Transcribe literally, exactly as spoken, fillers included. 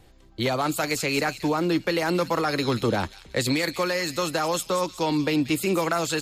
Y avanza que seguirá actuando y peleando por la agricultura. Es miércoles dos de agosto con veinticinco grados